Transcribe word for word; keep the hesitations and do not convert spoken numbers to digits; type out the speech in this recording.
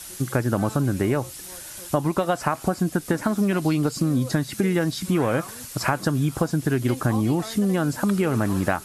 까지 넘어섰는데요. 물가가 사 퍼센트대 상승률을 보인 것은 이천십일 년 십이월 사 점 이 퍼센트를 기록한 이후 십 년 삼 개월 만입니다.